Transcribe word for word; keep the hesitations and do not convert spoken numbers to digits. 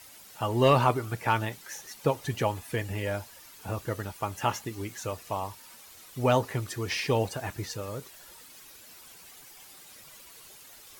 Hello Habit Mechanics, it's Doctor John Finn here. I hope you're having a fantastic week so far. Welcome to a shorter episode.